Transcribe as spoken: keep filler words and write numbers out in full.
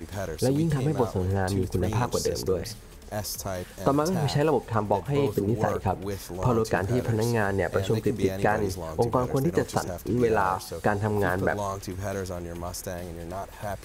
และยิ่งทำให้บทสนทนามีคุณภาพกว่าเดิมด้วยต่อมาก็คือใช้ระบบทำบล็อกให้เป็นนิสัยครับเพราะโดยการที่พนักงานเนี่ยประชุมติดๆกันองค์กรควรที่จะจัดเวลาการทำงานแบบ